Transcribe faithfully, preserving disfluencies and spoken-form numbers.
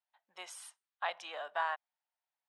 this idea that